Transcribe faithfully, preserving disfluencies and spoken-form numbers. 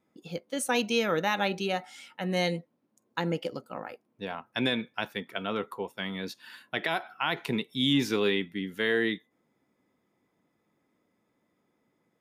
hit this idea or that idea, and then I make it look all right. Yeah. And then I think another cool thing is like, I, I can easily be very